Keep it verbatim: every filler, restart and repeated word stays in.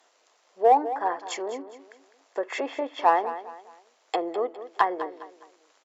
Wong Kah-chun, Patricia Chan, and Lut Ali.